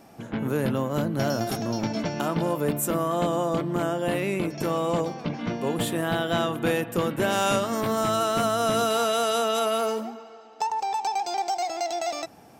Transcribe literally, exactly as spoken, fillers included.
ולא אנחנו עמו וצאן מרעיתו, בואו שעריו בתודה.